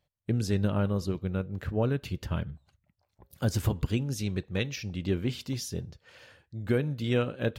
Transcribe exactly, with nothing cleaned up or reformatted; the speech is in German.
im Sinne einer sogenannten Quality Time. Also verbring sie mit Menschen, die dir wichtig sind. Gönn dir